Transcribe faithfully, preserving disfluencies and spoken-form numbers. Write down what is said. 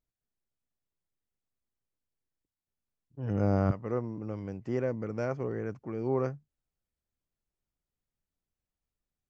Ah, pero no es mentira, es verdad, solo que eres culo dura.